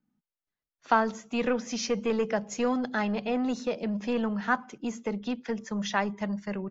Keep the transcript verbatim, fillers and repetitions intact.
Falls die russische Delegation eine ähnliche Empfehlung hat, ist der Gipfel zum Scheitern verurteilt.